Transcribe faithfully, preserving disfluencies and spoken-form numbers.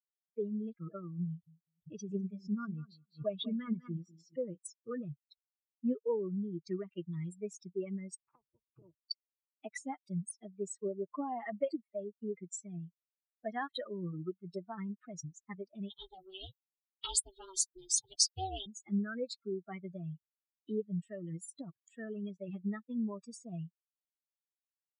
being little only. It is in this knowledge where humanity's spirits will lift. You all need to recognize this to be a most proper thought. Acceptance of this will require a bit of faith, you could say. But after all, would the divine presence have it any other way? As the vastness of experience and knowledge grew by the day, even trollers stopped trolling as they had nothing more to say.